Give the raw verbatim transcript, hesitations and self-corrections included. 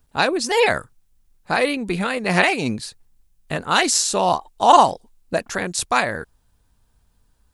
I was there, hiding behind the hangings, and I saw all that transpired.